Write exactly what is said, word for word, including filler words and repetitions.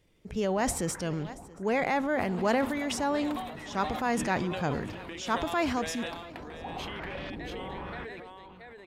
P O S system, wherever and whatever you're selling, Shopify's got you covered. Shopify helps you